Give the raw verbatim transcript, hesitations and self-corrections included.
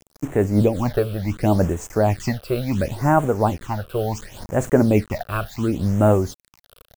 because you don't want them to become a distraction to you, but have the right kind of tools. That's going to make the absolute most